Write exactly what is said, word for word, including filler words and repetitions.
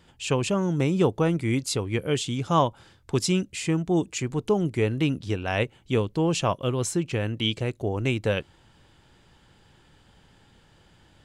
手上没有关于九月二十一号普京宣布局部动员令以来有多少俄罗斯人离开国内的